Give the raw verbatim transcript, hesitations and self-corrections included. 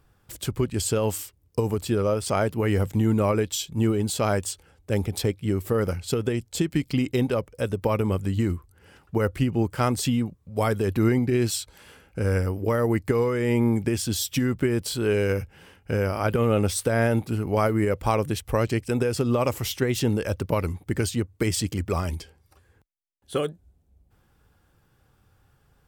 to put yourself over to the other side where you have new knowledge, new insights that can take you further. So they typically end up at the bottom of the U, where people can't see why they're doing this, uh, where are we going, this is stupid, uh, uh, I don't understand why we are part of this project. And there's a lot of frustration at the bottom because you're basically blind. So